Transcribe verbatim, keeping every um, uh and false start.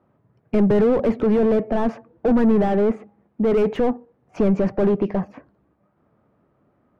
En Perú estudió Letras, Humanidades, Derecho, Ciencias Políticas.